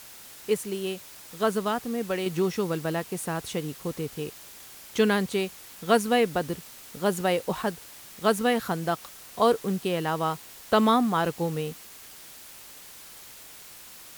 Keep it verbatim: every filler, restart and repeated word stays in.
اس لیے غزوات میں بڑے جوش و ولولہ کے ساتھ شریک ہوتے تھے چنانچہ غزوہ بدر، غزوہ احد، غزوہ خندق اور ان کے علاوہ تمام معرکوں میں